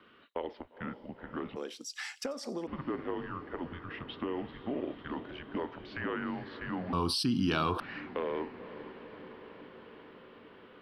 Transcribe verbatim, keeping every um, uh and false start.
Awesome. Good. Well, congratulations. Tell us a little bit about how your kind of leadership styles evolved, you know, because you've gone from C I O, C O O, C E O. Uh,